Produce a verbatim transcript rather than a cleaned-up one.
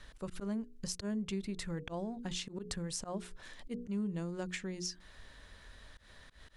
fulfilling a stern duty to her doll as she would to herself, it knew no luxuries.